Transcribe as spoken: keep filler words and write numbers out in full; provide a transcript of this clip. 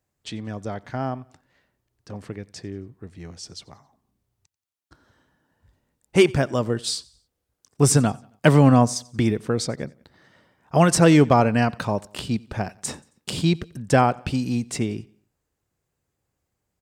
gmail dot com. Don't forget to review us as well. Hey, pet lovers. Listen up. Everyone else, beat it for a second. I want to tell you about an app called Keep Pet. Keep dot pet.